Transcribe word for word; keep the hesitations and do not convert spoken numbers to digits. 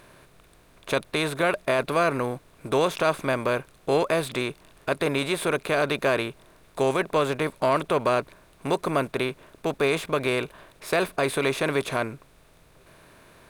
ਛੱਤੀਸਗੜ੍ਹ ਐਤਵਾਰ ਨੂੰ ਦੋ ਸਟਾਫ ਮੈਂਬਰ ਓ ਐੱਸ ਡੀ ਅਤੇ ਨਿੱਜੀ ਸੁਰੱਖਿਆ ਅਧਿਕਾਰੀ ਕੋਵਿਡ ਪਾਜ਼ੀਟਿਵ ਆਉਣ ਤੋਂ ਬਾਅਦ ਮੁੱਖ ਮੰਤਰੀ ਭੁਪੇਸ਼ ਬਘੇਲ ਸੈਲਫ ਆਈਸੋਲੇਸ਼ਨ ਵਿੱਚ ਹਨ।